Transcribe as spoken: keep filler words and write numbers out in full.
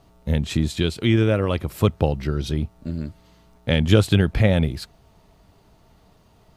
And she's just either that or like a football jersey, mm-hmm. and just in her panties.